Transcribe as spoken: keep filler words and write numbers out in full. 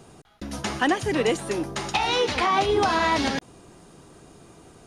話せるレッスン英会話の